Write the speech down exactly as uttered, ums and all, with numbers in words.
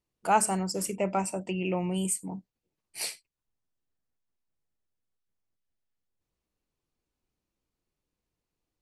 casa, no sé si te pasa a ti lo mismo.